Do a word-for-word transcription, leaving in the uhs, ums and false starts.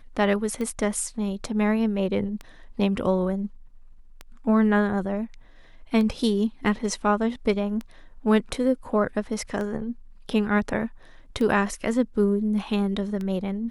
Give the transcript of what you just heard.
that it was his destiny to marry a maiden named Olwen, or none other, and he, at his father's bidding, went to the court of his cousin, King Arthur, to ask as a boon the hand of the maiden.